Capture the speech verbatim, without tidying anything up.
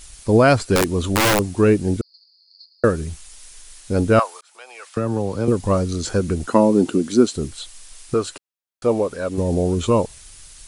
The last date was one of great anxiety, and doubtless many ephemeral enterprises had been called into existence, thus giving a somewhat abnormal result.